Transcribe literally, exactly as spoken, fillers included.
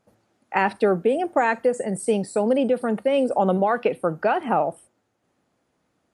After being in practice and seeing so many different things on the market for gut health,